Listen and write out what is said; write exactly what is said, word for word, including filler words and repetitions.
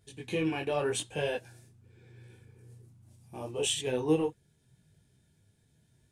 She's became my daughter's pet. Uh, but she's got a little